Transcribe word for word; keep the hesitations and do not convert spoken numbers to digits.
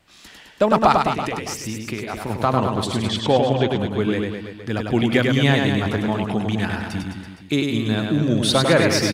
Da una parte i testi che affrontavano questioni scomode come quelle della poligamia e dei matrimoni combinati, e in Umu Sangarese